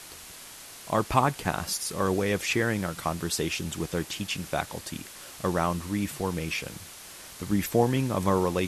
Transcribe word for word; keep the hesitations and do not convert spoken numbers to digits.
Our podcasts are a way of sharing our conversations with our teaching faculty around reformation, the reforming of our relationship